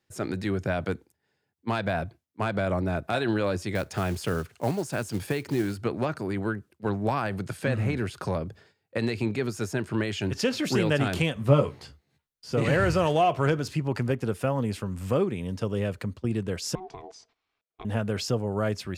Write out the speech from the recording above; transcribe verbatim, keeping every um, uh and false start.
something to do with that, but my bad. My bad on that. I didn't realize he got time served. Almost had some fake news, but luckily we're we're live with the Fed mm-hmm. Haters Club, and they can give us this information. It's interesting that time. He can't vote. So yeah. Arizona law prohibits people convicted of felonies from voting until they have completed their sentence and had their civil rights restored.